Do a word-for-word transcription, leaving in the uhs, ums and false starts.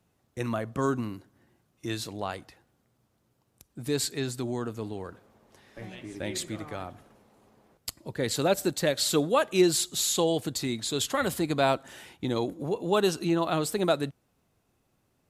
and my burden is light. This is the word of the Lord. Thanks, Thanks be to God. Okay, so that's the text. So what is soul fatigue? So I was trying to think about, you know, what, what is, you know, I was thinking about the